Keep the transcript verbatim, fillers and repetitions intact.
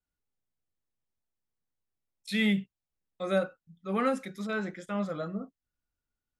Sí, o sea, lo bueno es que tú sabes de qué estamos hablando.